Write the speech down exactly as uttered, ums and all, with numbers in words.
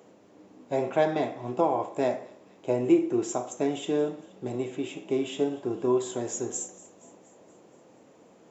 and climate on top of that can lead to substantial magnification to those stresses